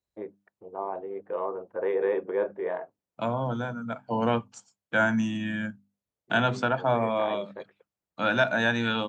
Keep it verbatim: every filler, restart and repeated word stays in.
عليك، الله عليك آه، ده أنت رايق، رايق بجد يعني. آه، لا، لا، لأ، حوارات. يعني أنا إمم، بصراحة رايق عايش شكلك. آآ لأ، يعني